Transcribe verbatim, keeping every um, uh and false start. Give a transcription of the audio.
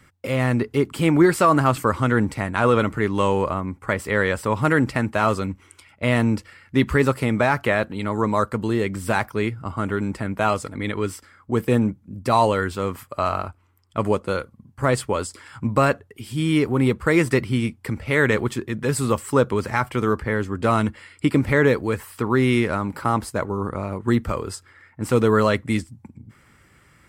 and it came. We were selling the house for one hundred ten. I live in a pretty low um, price area, so one hundred ten thousand. And the appraisal came back at, you know, remarkably exactly one hundred ten thousand. I mean, it was within dollars of uh, of what the price was. But he, when he appraised it, he compared it, which this was a flip. It was after the repairs were done. He compared it with three um, comps that were uh, repos. And so there were like these